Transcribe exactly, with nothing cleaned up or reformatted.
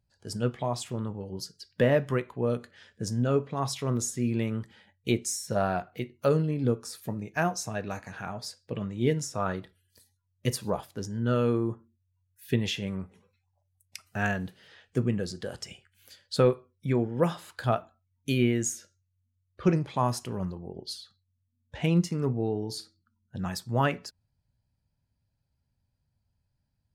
There's no plaster on the walls. It's bare brickwork. There's no plaster on the ceiling. It's uh, it only looks from the outside like a house, but on the inside, it's rough. There's no finishing, and the windows are dirty. So your rough cut is putting plaster on the walls, painting the walls a nice white,